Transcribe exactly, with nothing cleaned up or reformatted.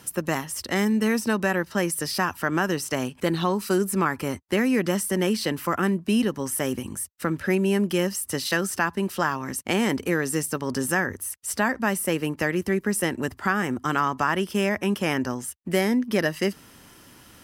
It's the best, and there's no better place to shop for Mother's Day than Whole Foods Market. They're your destination for unbeatable savings, from premium gifts to show-stopping flowers and irresistible desserts. Start by saving thirty-three percent with Prime on all body care and candles. Then get a fifty